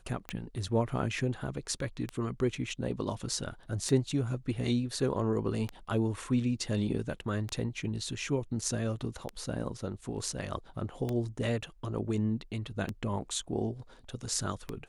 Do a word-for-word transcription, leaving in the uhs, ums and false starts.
Captain, is what I should have expected from a British naval officer, and since you have behaved so honourably, I will freely tell you that my intention is to shorten sail to the topsails and foresail, and haul dead on a wind into that dark squall to the southward,